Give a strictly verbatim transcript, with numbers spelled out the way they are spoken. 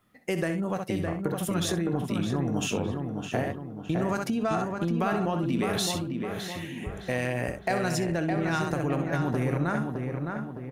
ed è innovativa, però possono essere dei motivi, non uno solo. È innovativa in vari modi diversi. È un'azienda allineata, è moderna,